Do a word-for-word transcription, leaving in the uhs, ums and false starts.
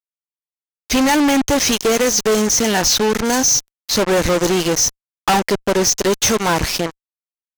Finalmente Figueres vence en las urnas sobre Rodríguez, aunque por estrecho margen.